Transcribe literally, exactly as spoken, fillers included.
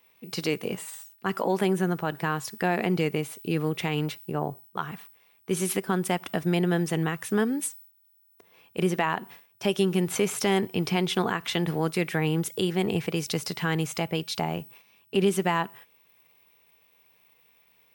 to do this. Like all things on the podcast, go and do this. You will change your life. This is the concept of minimums and maximums. It is about taking consistent, intentional action towards your dreams, even if it is just a tiny step each day. It is about